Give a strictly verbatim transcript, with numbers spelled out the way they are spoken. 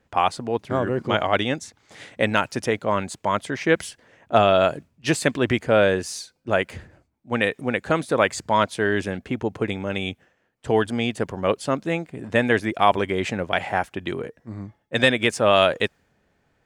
possible through oh, very cool. my audience, and not to take on sponsorships, uh, just simply because like when it when it comes to like sponsors and people putting money towards me to promote something, then there's the obligation of I have to do it, mm-hmm. and then it gets uh it